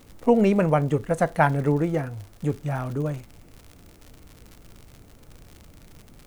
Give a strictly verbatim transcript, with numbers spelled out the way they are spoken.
พรุ่งนี้มันวันหยุดราชการรู้หรือยังหยุดยาวด้วย